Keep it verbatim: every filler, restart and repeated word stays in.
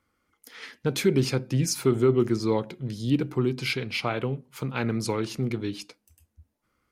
Natürlich hat dies für Wirbel gesorgt, wie jede politische Entscheidung von einem solchen Gewicht.